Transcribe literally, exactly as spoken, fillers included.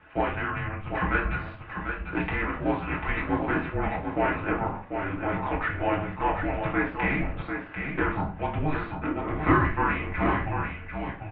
Why there even tremendous, tremendous. The game it wasn't really the best running quite ever. While my country, while we've got one of the best games, best games ever. What was very, very enjoyable, very enjoyable.